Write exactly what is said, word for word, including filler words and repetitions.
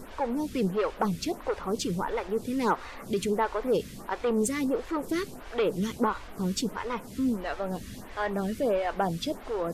cùng nhau tìm hiểu bản chất của thói trì hoãn là như thế nào để chúng ta có thể à, tìm ra những phương pháp để loại bỏ thói trì hoãn này. Ừ, dạ vâng ạ. À, nói về bản chất của